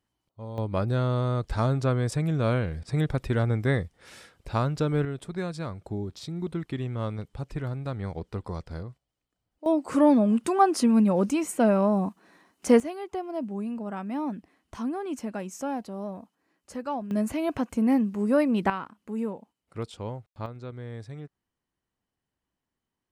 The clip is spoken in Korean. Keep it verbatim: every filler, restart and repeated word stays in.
어, 만약 다한자매 생일날 생일 파티를 하는데 다한자매를 초대하지 않고 친구들끼리만 파티를 한다면 어떨 것 같아요? 어, 그런 엉뚱한 질문이 어디 있어요. 제 생일 때문에 모인 거라면 당연히 제가 있어야죠. 제가 없는 생일 파티는 무효입니다. 무효. 그렇죠. 다한자매 생일